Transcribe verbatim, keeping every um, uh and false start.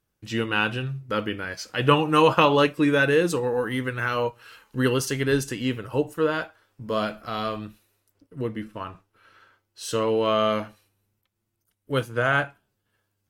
Could you imagine? That'd be nice. I don't know how likely that is, or, or even how realistic it is to even hope for that, but um, it would be fun. So uh, with that,